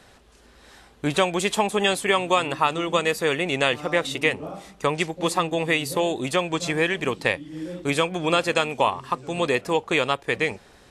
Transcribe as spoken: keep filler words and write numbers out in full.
의정부시 청소년 수련관 한울관에서 열린 이날 협약식엔 경기북부 상공회의소 의정부지회를 비롯해 의정부 문화재단과 학부모 네트워크 연합회 등